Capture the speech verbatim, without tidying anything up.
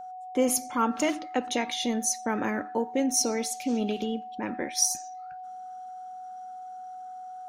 This prompted objections from our open source community members.